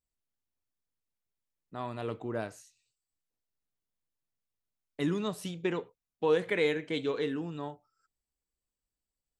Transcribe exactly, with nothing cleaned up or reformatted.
No, una locura. El uno sí, pero podés creer que yo el uno